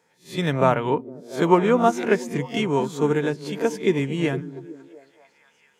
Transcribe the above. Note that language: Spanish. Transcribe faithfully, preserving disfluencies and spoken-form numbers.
Sin embargo, se volvió más restrictivo sobre las chicas que debían